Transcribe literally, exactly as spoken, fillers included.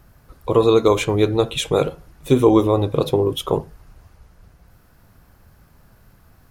"Rozlegał się jednaki szmer, wywoływany pracą ludzką."